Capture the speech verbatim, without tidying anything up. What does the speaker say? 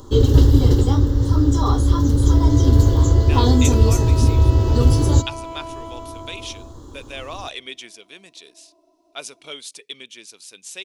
Images of images, as opposed to images of sensation.